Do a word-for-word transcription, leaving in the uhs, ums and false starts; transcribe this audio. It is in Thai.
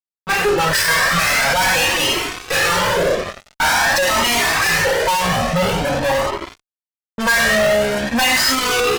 มันคือบังคับมาว่าเด็กๆจะต้องถูกจะต้องได้รับการปกป้องเมื่อถึงกำหนดมันมันคือ